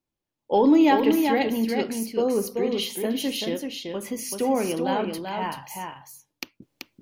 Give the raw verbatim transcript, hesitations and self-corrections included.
Only after Only threatening, after threatening to expose, to expose British, British censorship, censorship was his story, was his story allowed, allowed to pass. To pass.